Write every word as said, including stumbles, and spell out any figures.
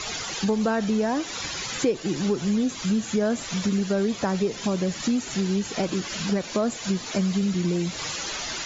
Bombardier said it would miss this year's delivery target for the C Series as it grapples with engine delays.